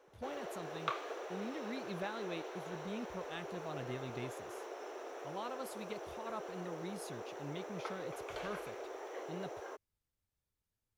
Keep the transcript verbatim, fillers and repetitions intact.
point at something, then you need to reevaluate if you're being proactive on a daily basis. A lot of us, we get caught up in the research and making sure it's perfect. In the